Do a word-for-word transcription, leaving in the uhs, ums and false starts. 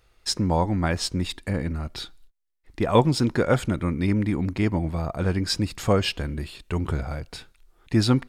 nächsten Morgen meist nicht erinnert. Die Augen sind geöffnet und nehmen die Umgebung wahr, allerdings nicht vollständig, Dunkelheit. Die Symptome